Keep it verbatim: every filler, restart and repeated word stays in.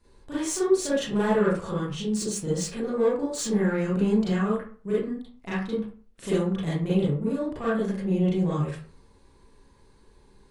By some such matter of conscience as this can the local scenario be endowed, written, acted, filmed, and made a real part of the community life.